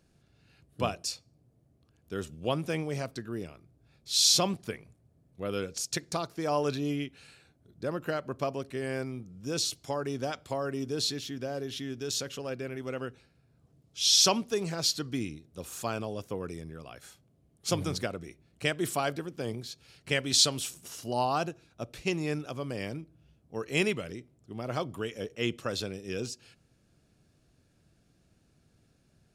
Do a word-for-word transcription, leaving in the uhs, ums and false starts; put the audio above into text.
But there's one thing we have to agree on. Something, whether it's TikTok theology, Democrat, Republican, this party, that party, this issue, that issue, this sexual identity, whatever, something has to be the final authority in your life. Something's mm-hmm. got to be. Can't be five different things. Can't be some flawed opinion of a man or anybody, no matter how great a, a president is.